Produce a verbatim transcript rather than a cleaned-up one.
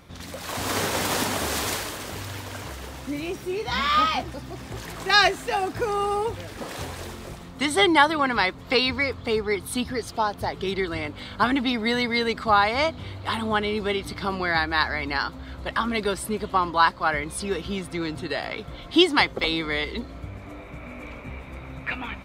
Did you see that? That was so cool. This is another one of my favorite, favorite secret spots at Gatorland. I'm gonna be really, really quiet. I don't want anybody to come where I'm at right now. But I'm gonna go sneak up on Blackwater and see what he's doing today. He's my favorite. Come on.